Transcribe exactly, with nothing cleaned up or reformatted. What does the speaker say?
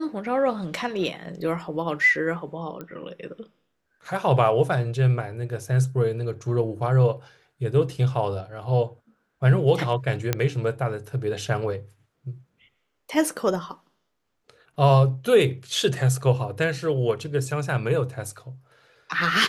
红烧肉很看脸，就是好不好吃，好不好之类的。还好吧，我反正买那个 Sainsbury 那个猪肉五花肉也都挺好的，然后反正我好感觉没什么大的特别的膻味。嗯，Tesco 的好。哦，对，是 Tesco 好，但是我这个乡下没有 Tesco。啊，